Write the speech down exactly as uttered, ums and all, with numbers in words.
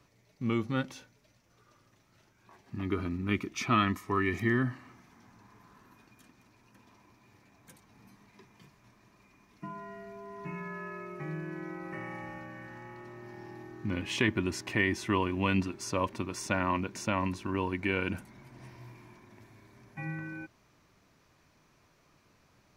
movement. I'm going to go ahead and make it chime for you here. The shape of this case really lends itself to the sound. It sounds really good.